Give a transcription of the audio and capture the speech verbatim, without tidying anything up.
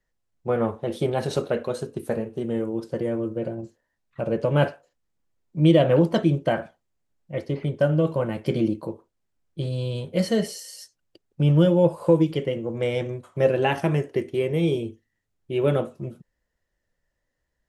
Bueno, el gimnasio es otra cosa, es diferente y me gustaría volver a, a retomar. Mira, me gusta pintar. Estoy pintando con acrílico. Y ese es mi nuevo hobby que tengo. Me, me relaja, me entretiene y, y bueno,